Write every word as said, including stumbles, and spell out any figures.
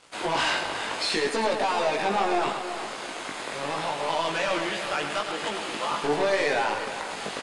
哇，雪这么大了，看到没有？哦，没有雨伞，你知道多痛苦吗？不会啦。